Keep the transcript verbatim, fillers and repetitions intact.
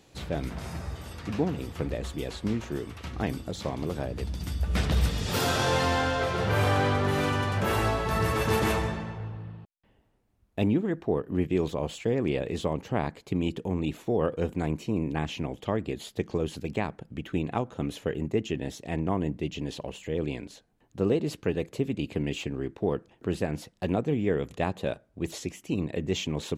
Good morning from the S B S Newsroom. I'm Assam Al-Ghalib. A new report reveals Australia is on track to meet only four of nineteen national targets to close the gap between outcomes for Indigenous and non-Indigenous Australians. The latest Productivity Commission report presents another year of data with sixteen additional